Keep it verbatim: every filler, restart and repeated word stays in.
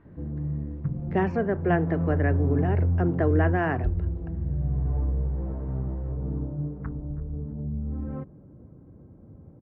Casa de planta quadrangular amb teulada àrab.